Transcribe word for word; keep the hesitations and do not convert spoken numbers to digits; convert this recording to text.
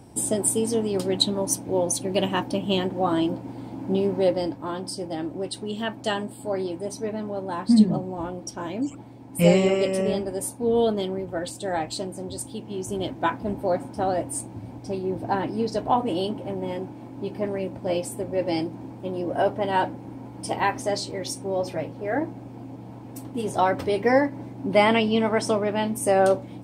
Since these are the original spools, you're going to have to hand wind new ribbon onto them, which we have done for you. This ribbon will last mm-hmm. you a long time. So yeah. you'll get to the end of the spool and then reverse directions and just keep using it back and forth till it's till you've uh, used up all the ink, and then you can replace the ribbon. And you open up to access your spools right here. These are bigger than a universal ribbon, so